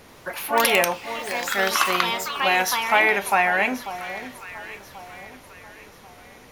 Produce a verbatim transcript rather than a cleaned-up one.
For you. Here's the glass prior to firing.